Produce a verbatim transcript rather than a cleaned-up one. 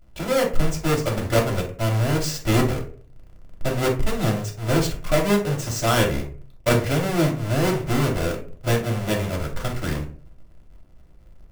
General principles of the government are more stable, and the opinions most prevalent in society are generally more durable than in many other countries.